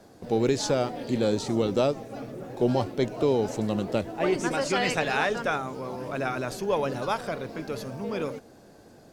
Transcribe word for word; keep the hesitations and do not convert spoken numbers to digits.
Pobreza y la desigualdad como aspecto fundamental. ¿Hay estimaciones a la alta, o a la, a la suba o a la baja respecto a esos números?